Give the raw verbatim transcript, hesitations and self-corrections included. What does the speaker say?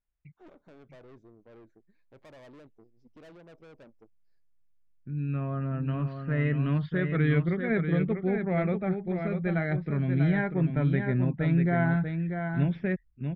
Me parece, me parece. Es para valientes. Ni siquiera yo me atrevo tanto. No, no, no No, no, sé, no no sé, sé, pero yo no creo que sé, de pero yo pronto creo que puedo de probar pronto otras puedo probar cosas de otras la cosas de la gastronomía con tal de gastronomía que no con tal de que no tenga, tenga, no sé, no